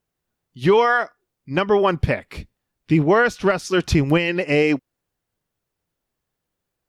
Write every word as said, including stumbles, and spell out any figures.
your number one pick, the worst wrestler to win a